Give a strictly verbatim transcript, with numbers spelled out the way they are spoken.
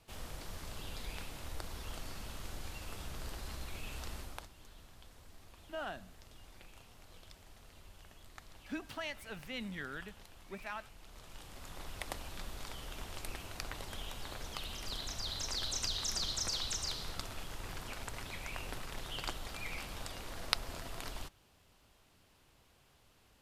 None. Who plants a vineyard without...